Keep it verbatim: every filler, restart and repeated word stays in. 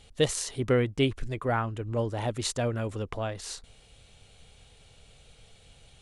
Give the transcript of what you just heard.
This he buried deep in the ground and rolled a heavy stone over the place.